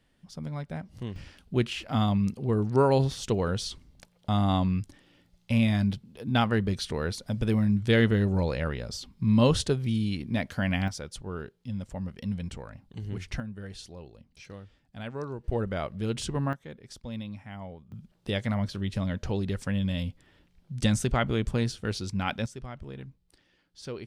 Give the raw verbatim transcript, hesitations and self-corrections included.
something like that, hmm. which um, were rural stores um, and not very big stores, but they were in very, very rural areas. Most of the net current assets were in the form of inventory, mm-hmm. which turned very slowly. Sure. And I wrote a report about Village Supermarket explaining how the economics of retailing are totally different in a densely populated place versus not densely populated. So if